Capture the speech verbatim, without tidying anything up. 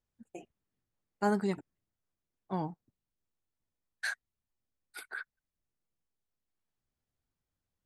네. 나는 그냥, 어,